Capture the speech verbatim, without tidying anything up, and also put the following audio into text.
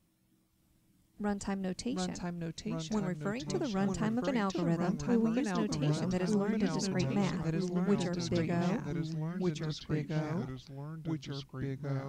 Runtime notation. Runtime notation. When referring to the runtime of an algorithm, we will use notation that is learned in discrete math, which are big O, which are big O, which are big O.